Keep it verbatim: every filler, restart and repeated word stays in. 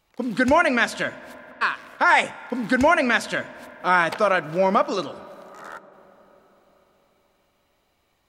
Good morning, Master. Ah, hi. Good morning, Master. I thought I'd warm up a little.